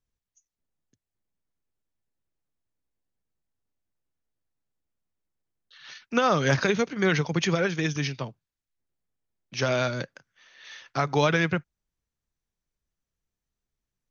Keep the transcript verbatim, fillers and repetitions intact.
Não, aquele foi o primeiro, já competi várias vezes desde então. Já. Agora me pre-